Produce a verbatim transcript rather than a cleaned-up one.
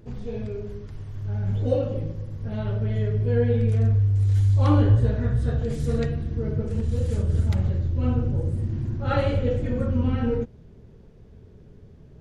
To uh, all of you. Uh, we're very uh, honoured to have such a select group of individuals tonight. It's wonderful. I, if you wouldn't mind, would